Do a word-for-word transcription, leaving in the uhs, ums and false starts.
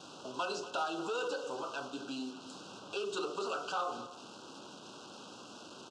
money is diverted from an M D B into the personal account